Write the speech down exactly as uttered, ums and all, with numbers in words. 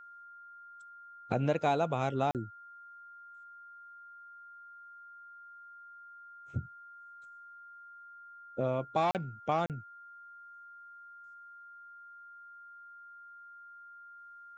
अंदर काला बाहर लाल। अ, पान पान।